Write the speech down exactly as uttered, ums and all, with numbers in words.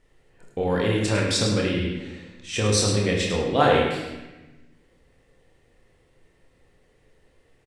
Or anytime somebody shows something that you don't like,